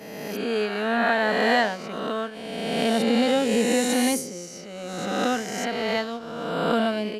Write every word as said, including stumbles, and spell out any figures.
sirven para apoyar al sector. En los primeros dieciocho meses, el sector se ha apoyado con noventa